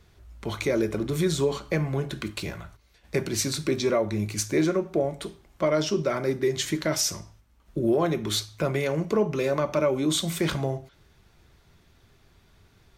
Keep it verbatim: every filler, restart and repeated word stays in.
porque a letra do visor é muito pequena. É preciso pedir a alguém que esteja no ponto para ajudar na identificação. O ônibus também é um problema para Wilson Fermon.